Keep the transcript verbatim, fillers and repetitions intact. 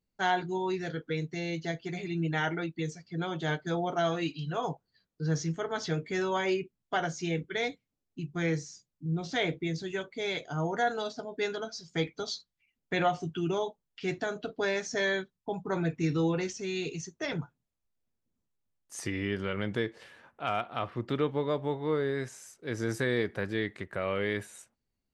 algo y de repente ya quieres eliminarlo y piensas que no, ya quedó borrado y, y no. O sea, esa información quedó ahí para siempre y pues, no sé, pienso yo que ahora no estamos viendo los efectos, pero a futuro, ¿qué tanto puede ser comprometedor ese, ese tema? Sí, realmente a, a futuro poco a poco es, es ese detalle que cada vez